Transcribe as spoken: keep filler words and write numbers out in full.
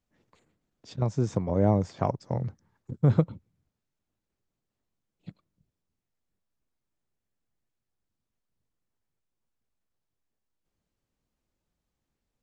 像是什么样的小众呢？